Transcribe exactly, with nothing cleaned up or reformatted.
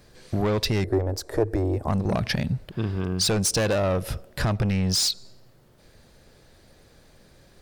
royalty agreements could be on the blockchain. Mm-hmm. So instead of companies